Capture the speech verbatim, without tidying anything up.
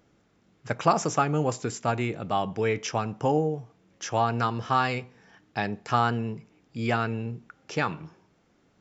The class assignment was to study about Boey Chuan Poh, Chua Nam Hai and Tan Ean Kiam.